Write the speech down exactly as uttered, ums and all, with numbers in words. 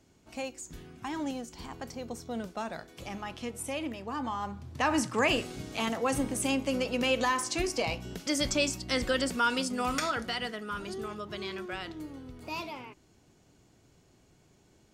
cakes, I only used half a tablespoon of butter. And my kids say to me, wow, Mom, that was great. And it wasn't the same thing that you made last Tuesday. Does it taste as good as Mommy's normal or better than Mommy's normal banana bread? Better.